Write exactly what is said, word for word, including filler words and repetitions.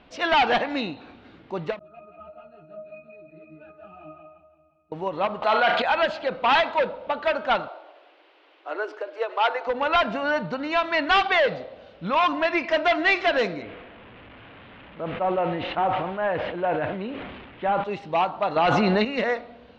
सिला रहमी को जब तो वो रब ताला के अरश के पाए को पकड़कर अर्ज करती है, मालिक मौला जो दुनिया में ना भेज, लोग मेरी कदर नहीं करेंगे। रब ताला ने शाह फरमाया, सिला रहमी क्या तू इस बात पर राजी नहीं है